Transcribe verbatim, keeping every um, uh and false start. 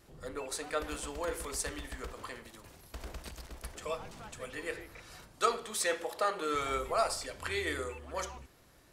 un euro cinquante, deux euros, elles font cinq mille vues à peu près mes vidéos. Tu vois, tu vois le délire. Donc tout c'est important de... Voilà, si après, euh, moi je...